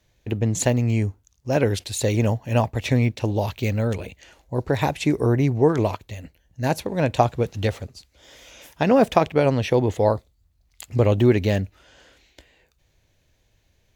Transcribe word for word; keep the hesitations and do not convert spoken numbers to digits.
Could have been sending you letters to say, you know, an opportunity to lock in early. Or perhaps you already were locked in. And that's what we're going to talk about, the difference. I know I've talked about it on the show before, but I'll do it again.